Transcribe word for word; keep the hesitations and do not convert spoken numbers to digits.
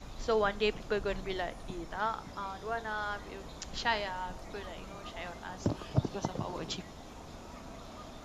So one day people gonna be like, eh tak, uh, don't want ah, shy ah, people like you know shy on us because of our achievement.